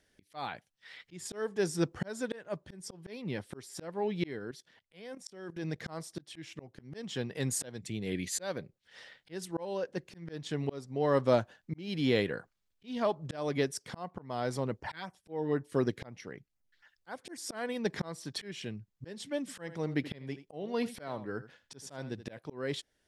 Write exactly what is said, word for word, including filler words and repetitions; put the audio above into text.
He served as the president of Pennsylvania for several years and served in the Constitutional Convention in seventeen eighty-seven. His role at the convention was more of a mediator. He helped delegates compromise on a path forward for the country. After signing the Constitution, Benjamin Franklin became the only founder to sign the Declaration